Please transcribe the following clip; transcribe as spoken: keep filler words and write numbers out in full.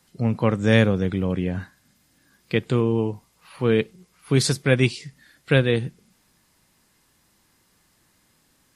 un cordero de gloria, que tú fui, fuiste predi, predi,